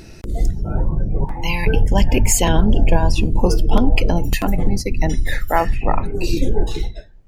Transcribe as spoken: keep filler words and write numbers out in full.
Their eclectic sound draws from post-punk, electronic music, and krautrock.